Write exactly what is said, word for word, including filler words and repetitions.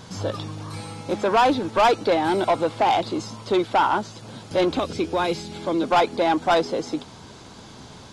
If the rate of breakdown of the fat is too fast, then toxic waste from the breakdown process